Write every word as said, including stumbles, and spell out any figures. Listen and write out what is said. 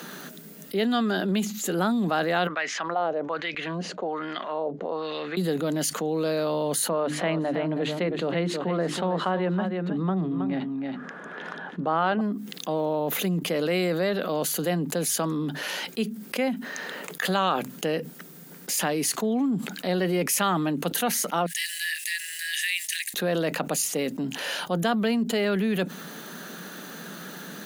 Gjennom mitt langvarige arbeid som lærer både i grunnskolen og på videregående skole og så senere universitet og høyskole, så har jeg møtt mange barn og flinke elever og studenter som ikke klarte seg i skolen eller i eksamen på tross av den, den intellektuelle kapasiteten. Og da begynte jeg å lure